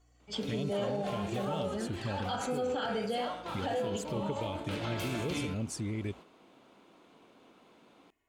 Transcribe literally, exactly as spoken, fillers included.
şekilde aslında sadece para biriktirmek.